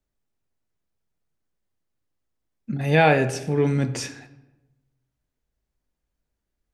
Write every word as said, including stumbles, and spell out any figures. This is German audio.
Naja, jetzt wo du mit